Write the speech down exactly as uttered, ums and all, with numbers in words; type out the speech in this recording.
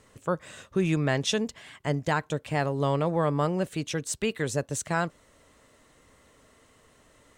who you mentioned, and Doctor Catalona were among the featured speakers at this conference.